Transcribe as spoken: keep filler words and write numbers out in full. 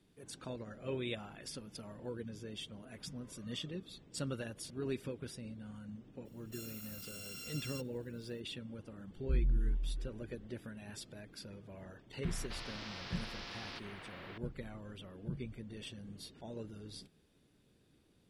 It's called our O E I, so it's our Organizational Excellence Initiatives. Some of that's really focusing on what we're doing as an internal organization with our employee groups to look at different aspects of our pay system, our benefit package, our work hours, our working conditions, all of those